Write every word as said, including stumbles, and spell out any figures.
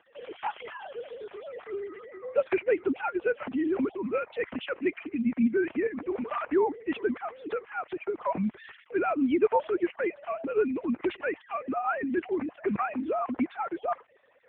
Das Gespräch zum Tagesevangelium ist unser täglicher Blick in die Bibel hier im Domradio. Ich bin Carsten, herzlich willkommen. Wir laden jede Woche Gesprächspartnerinnen und Gesprächspartner ein, mit uns gemeinsam die Tagesordnung